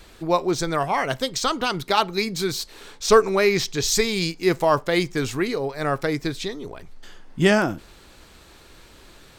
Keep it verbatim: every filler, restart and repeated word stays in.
what was in their heart. I think sometimes God leads us certain ways to see if our faith is real and our faith is genuine. Yeah.